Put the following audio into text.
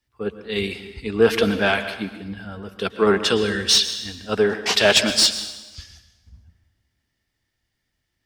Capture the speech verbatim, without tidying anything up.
put a, a lift on the back. You can uh, lift up rototillers and other attachments.